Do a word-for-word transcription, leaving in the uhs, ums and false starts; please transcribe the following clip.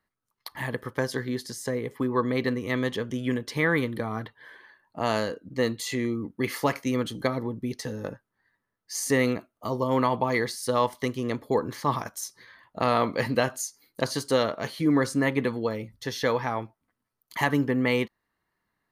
I had a professor who used to say if we were made in the image of the Unitarian God, uh, then to reflect the image of God would be to sing alone all by yourself, thinking important thoughts. Um, and that's that's just a, a humorous negative way to show how having been made